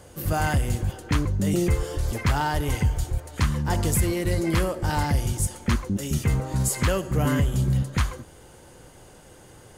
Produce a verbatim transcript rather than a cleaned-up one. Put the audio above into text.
Vibe, hey, your body, I can see it in your eyes. Hey, slow grind.